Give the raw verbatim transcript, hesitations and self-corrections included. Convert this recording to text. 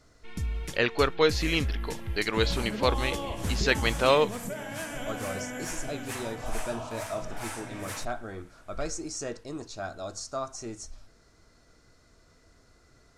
El cuerpo es cilíndrico, de grueso uniforme y segmentado. Hi guys, this is a video for the benefit of the people in my chat room. I basically said in the chat that I'd started